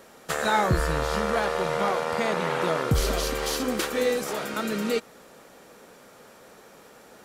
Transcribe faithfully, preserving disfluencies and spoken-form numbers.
Thousands, you rap about petty though. Truth is, I'm the nigga.